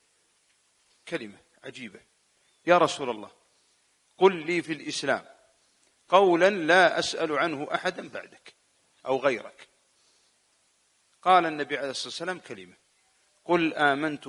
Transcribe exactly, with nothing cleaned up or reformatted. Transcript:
كلمة عجيبة: يا رسول الله قل لي في الإسلام قولا لا أسأل عنه أحدا بعدك أو غيرك. قال النبي عليه الصلاة والسلام كلمة: قل آمنت